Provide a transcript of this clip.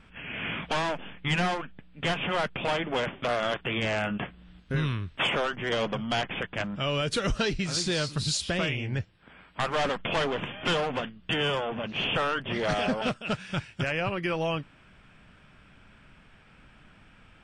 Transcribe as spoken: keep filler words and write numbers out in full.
Well, you know, guess who I played with uh, at the end? Hmm. Sergio, the Mexican. Oh, that's right. He's uh, from Spain. Spain. I'd rather play with Phil the Dill than Sergio. Yeah, y'all don't get along